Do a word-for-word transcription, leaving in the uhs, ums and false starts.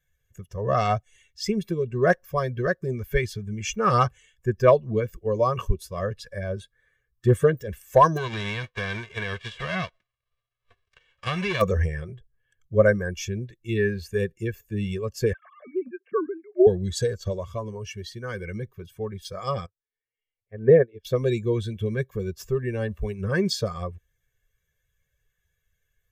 of Torah seems to go direct, flying directly in the face of the Mishnah that dealt with Orlan Chutz La'aretz as different and far more lenient than in Eretz Yisrael. On the other hand, what I mentioned is that if the, let's say, determined, or we say it's halacha l'Moshe Sinai, that a mikveh is forty sa'ah, and then if somebody goes into a mikveh that's thirty-nine point nine sa'ah,